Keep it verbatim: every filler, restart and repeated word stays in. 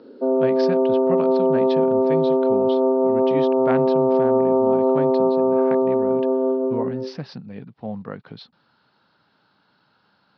I accept as products of nature and things of course a reduced bantam family of my acquaintance in the Hackney Road who are incessantly at the pawnbrokers.